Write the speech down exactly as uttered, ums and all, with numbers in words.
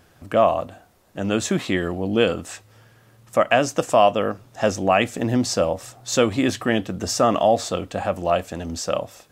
of God, and those who hear will live. For as the Father has life in himself, so he has granted the Son also to have life in himself,